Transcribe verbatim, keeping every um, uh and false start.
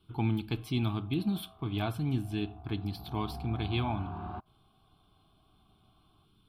комунікаційного бізнесу пов'язані з Придністровським регіоном.